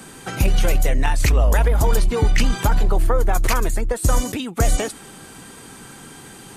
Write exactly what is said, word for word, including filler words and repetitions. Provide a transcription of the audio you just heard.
Hey Drake, they're not slow. Rabbit hole is still deep, I can go further, I promise. Ain't there some P-Rest that's